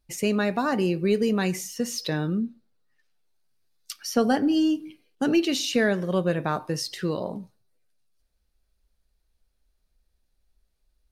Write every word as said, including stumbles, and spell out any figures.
say my body, really my system. So let me, let me just share a little bit about this tool.